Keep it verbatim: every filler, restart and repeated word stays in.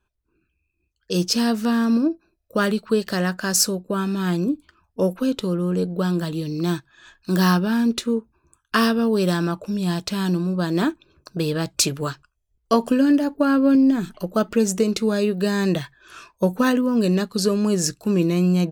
Ekyavaamu kwali kwekalakaasa okw'amaanyi okwetooloola eggwanga lyonna ng'abantu abawera amakumi ataano mu bana be battibwa. Okulonda kwa bonna okwa pulezidenti wa Uganda okwaliwo ng'ennaku z'omwezi kkumi na nnya